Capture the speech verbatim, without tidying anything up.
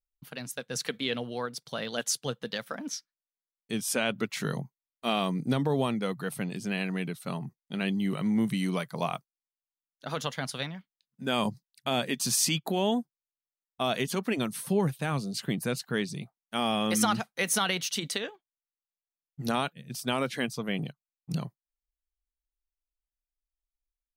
confidence that this could be an awards play. Let's split the difference. It's sad but true. Um, number one, though, Griffin, is an animated film, and I knew a movie you like a lot. Hotel Transylvania? No, uh, it's a sequel. Uh, it's opening on four thousand screens. That's crazy. Um, it's not. It's not H T two. Not. It's not a Transylvania. No.